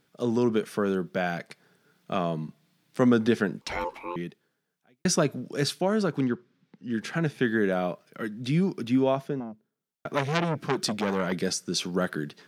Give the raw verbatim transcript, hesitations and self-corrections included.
a little bit further back um, from a different time period. I guess like as far as like when you're you're trying to figure it out, or do you do you often like how do you put together I guess this record?